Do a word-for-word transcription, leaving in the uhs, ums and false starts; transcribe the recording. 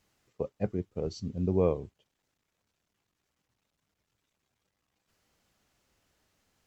for every person in the world.